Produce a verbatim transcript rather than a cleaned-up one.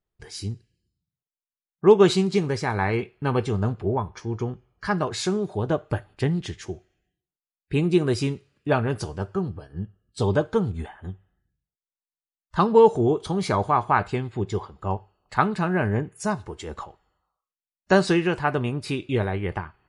的心。如果心静得下来，那么就能不忘初衷，看到生活的本真之处。平静的心让人走得更稳，走得更远。唐伯虎从小画画天赋就很高，常常让人赞不绝口。但随着他的名气越来越大，